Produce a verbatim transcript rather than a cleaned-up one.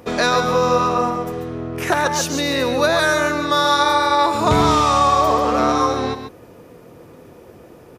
Ever catch me wearing my heart